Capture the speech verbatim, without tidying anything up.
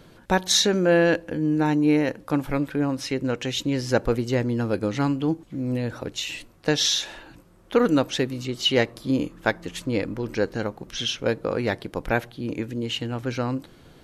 Patrzymy na nie, konfrontując jednocześnie z zapowiedziami nowego rządu, choć też trudno przewidzieć, jaki faktycznie budżet roku przyszłego, jakie poprawki wniesie nowy rząd.